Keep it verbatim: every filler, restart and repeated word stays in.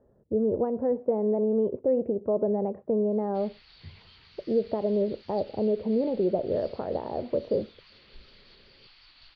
you meet one person, then you meet three people, then the next thing you know, you've got a new a, a new community that you're a part of, which is